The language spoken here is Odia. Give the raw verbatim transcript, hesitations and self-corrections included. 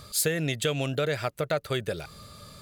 ସେ ନିଜ ମୁଣ୍ଡରେ ହାତଟା ଥୋଇଦେଲା ।